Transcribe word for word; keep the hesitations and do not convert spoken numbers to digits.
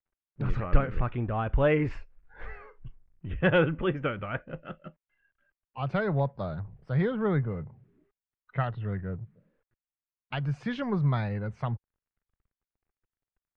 I was like, don't fucking die, please. Yeah, please don't die. I'll tell you what though. So he was really good. The character's really good. A decision was made at some